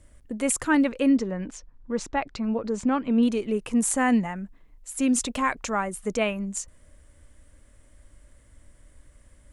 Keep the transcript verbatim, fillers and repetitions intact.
But this kind of indolence, respecting what does not immediately concern them, seems to characterize the Danes.